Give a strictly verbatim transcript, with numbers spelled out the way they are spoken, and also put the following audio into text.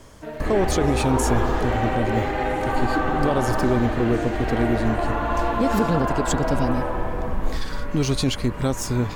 Około trzech miesięcy tak naprawdę. Takich dwa razy w tygodniu próbuję po półtorej godzinki. Jak wygląda takie przygotowanie? Dużo ciężkiej pracy,